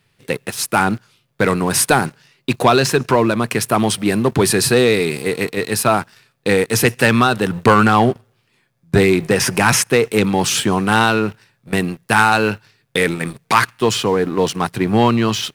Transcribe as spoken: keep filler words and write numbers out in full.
están, pero no están. ¿Y cuál es el problema que estamos viendo? Pues ese, esa, ese tema del burnout, de desgaste emocional, mental, el impacto sobre los matrimonios,